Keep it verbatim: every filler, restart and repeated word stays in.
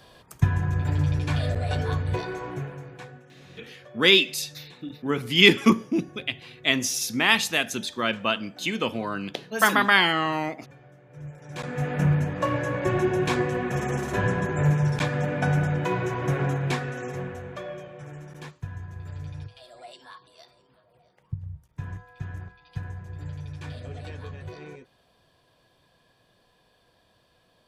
Rate, review, and smash that subscribe button. Cue the horn. Listen. Bow, bow, bow.